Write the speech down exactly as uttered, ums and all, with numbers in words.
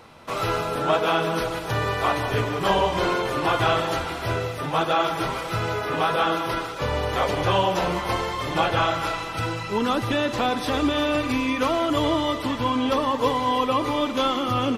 Kumadan, Pategunomu, Kumadan, Kumadan, Kumadan, Kabunomu, Kumadan. اونا که پرچم ایرانو تو دنیا بالا بردن